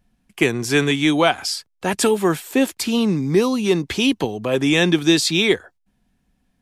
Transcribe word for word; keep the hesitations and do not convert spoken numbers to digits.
Americans in the U S. That's over fifteen million people by the end of this year.